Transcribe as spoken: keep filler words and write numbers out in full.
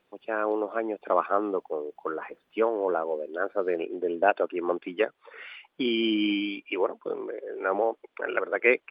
ya unos años trabajando con, con la gestión o la gobernanza del, del dato aquí en Montilla y, y bueno, pues la verdad que